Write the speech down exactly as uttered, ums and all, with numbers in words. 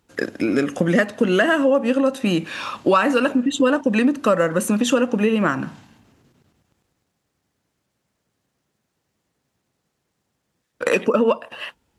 القبليات كلها هو بيغلط فيه. وعايز اقول لك مفيش ولا قبليه متكرر، بس مفيش ولا قبليه ليه معنى. هو